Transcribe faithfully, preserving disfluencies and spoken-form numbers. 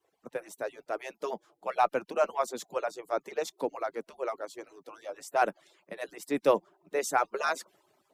de este ayuntamiento con la apertura de nuevas escuelas infantiles como la que tuve la ocasión el otro día de estar en el distrito de San Blas.